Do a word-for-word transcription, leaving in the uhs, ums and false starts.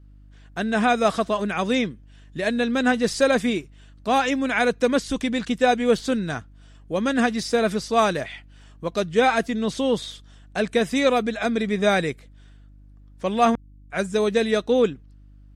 أن هذا خطأ عظيم، لأن المنهج السلفي قائم على التمسك بالكتاب والسنة ومنهج السلف الصالح، وقد جاءت النصوص الكثيرة بالأمر بذلك. فالله عز وجل يقول: